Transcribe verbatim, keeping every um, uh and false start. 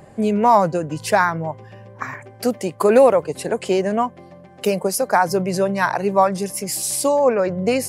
ogni modo diciamo a tutti coloro che ce lo chiedono che in questo caso bisogna rivolgersi solo ed